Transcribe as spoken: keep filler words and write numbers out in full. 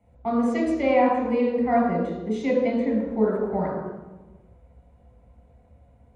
On the sixth day after leaving Carthage, the ship entered the port of Corinth.